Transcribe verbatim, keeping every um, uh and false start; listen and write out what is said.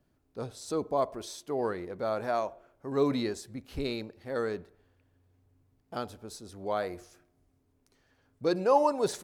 the soap opera story about how Herodias became Herod Antipas's wife. But no one was